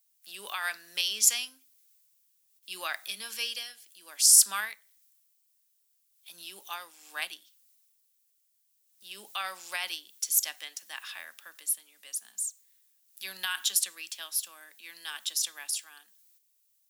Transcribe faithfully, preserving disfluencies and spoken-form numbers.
You are amazing. You are innovative. You are smart. And you are ready. You are ready to step into that higher purpose in your business. You're not just a retail store. You're not just a restaurant.